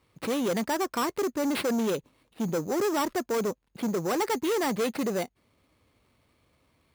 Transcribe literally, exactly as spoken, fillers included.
எனக்காக காத்திருப்பேன்னு சொன்னியே, இந்த ஒரு வார்த்தை போதும், இந்த உலகத்தையே நான் ஜெயிச்சிடுவேன்.